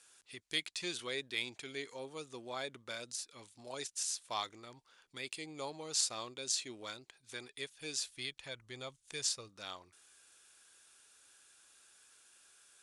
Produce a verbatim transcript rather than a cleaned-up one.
He picked his way daintily over the wide beds of moist sphagnum, making no more sound as he went than if his feet had been of thistledown.